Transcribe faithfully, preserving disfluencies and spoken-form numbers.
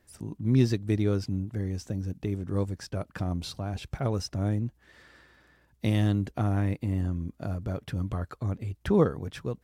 music videos and various things at davidrovics.com slash Palestine. And I am about to embark on a tour, which will